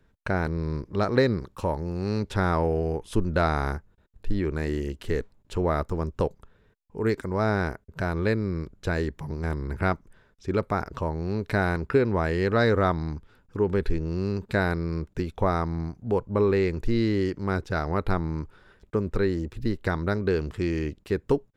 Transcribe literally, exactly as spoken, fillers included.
การละเล่นของชาวซุนดาที่อยู่ในเขตชวาตะวันตกเรียกกันว่าการเล่นใจปองงันนะครับศิลปะของการเคลื่อนไหวไร่รำรวมไปถึงการตีความบทบรรเลงที่มาจากวัฒนธรรมดนตรีพิธีกรรมดั้งเดิมคือเกตุก